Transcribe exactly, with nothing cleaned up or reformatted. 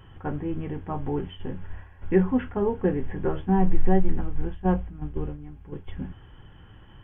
контейнеры побольше. Верхушка луковицы должна обязательно возвышаться над уровнем почвы.